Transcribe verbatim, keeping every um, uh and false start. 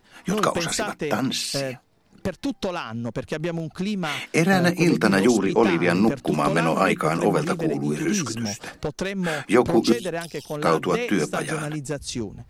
jotka osasivat tanssia. Eräänä iltana juuri Olivian nukkumaan menoaikaan ovelta kuului ryskytystä. Joku yritti tautua työpajaan.